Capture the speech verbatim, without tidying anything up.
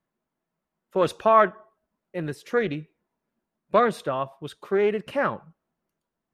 For his part in this treaty, Bernstorff was created count.